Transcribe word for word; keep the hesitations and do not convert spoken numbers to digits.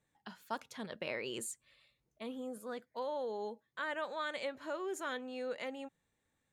a fuck ton of berries. And he's like, oh, I don't want to impose on you anymore.